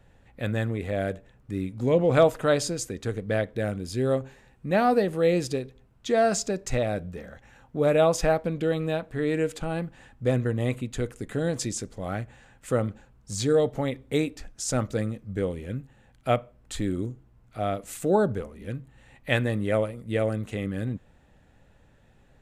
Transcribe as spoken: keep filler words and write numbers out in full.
And then we had the global health crisis. They took it back down to zero. Now they've raised it just a tad there. What else happened during that period of time? Ben Bernanke took the currency supply from zero point eight something billion up to uh, four billion, and then Yellen, Yellen came in.